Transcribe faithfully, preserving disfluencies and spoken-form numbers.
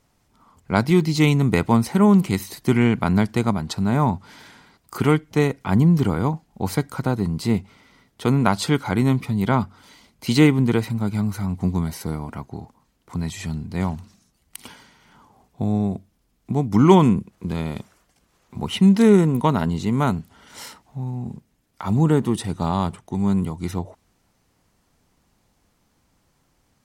라디오 디제이는 매번 새로운 게스트들을 만날 때가 많잖아요. 그럴 때 안 힘들어요? 어색하다든지. 저는 낯을 가리는 편이라 디제이분들의 생각이 항상 궁금했어요. 라고 보내주셨는데요. 어, 뭐, 물론, 네, 뭐 힘든 건 아니지만, 어, 아무래도 제가 조금은 여기서